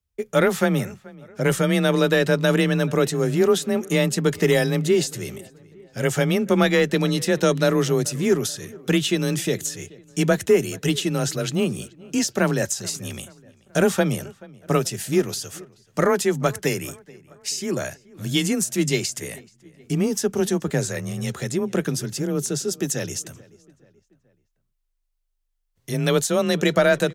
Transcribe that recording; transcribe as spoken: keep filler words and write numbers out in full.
Рафамин. Рафамин обладает одновременным противовирусным и антибактериальным действиями. Рафамин помогает иммунитету обнаруживать вирусы, причину инфекции, и бактерии, причину осложнений, и справляться с ними. Рафамин. Против вирусов, против бактерий. Сила в единстве действия. Имеются противопоказания, необходимо проконсультироваться со специалистом. Инновационный препарат от